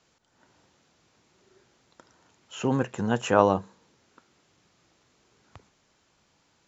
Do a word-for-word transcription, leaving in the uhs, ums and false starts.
сумерки начало